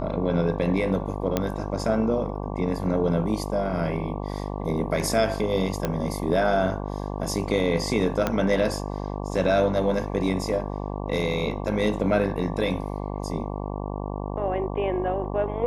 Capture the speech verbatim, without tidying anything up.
Bueno, dependiendo pues por dónde estás pasando, tienes una buena vista, hay eh, paisajes, también hay ciudad, así que sí, de todas maneras será una buena experiencia eh, también el tomar el, el tren, sí. Oh, entiendo. Pues